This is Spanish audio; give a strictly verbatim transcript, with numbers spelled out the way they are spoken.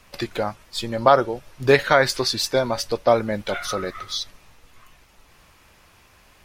óptica, sin embargo, deja estos sistemas totalmente obsoletos.